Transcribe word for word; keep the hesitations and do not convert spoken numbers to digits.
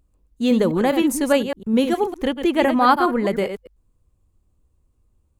இந்த உணவின் சுவை மிகவும் திருப்திகரமாக உள்ளது.